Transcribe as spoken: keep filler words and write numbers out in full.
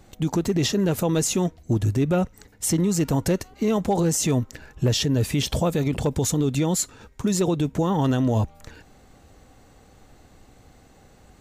Du côté des chaînes d'information ou de débat, CNews est en tête et en progression. La chaîne affiche trois virgule trois pour cent d'audience, plus zéro virgule deux points en un mois.